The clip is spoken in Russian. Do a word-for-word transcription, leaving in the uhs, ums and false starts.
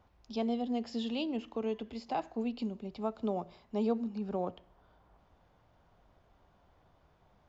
я наверное к сожалению скоро эту приставку выкину блядь в окно на ебаный в рот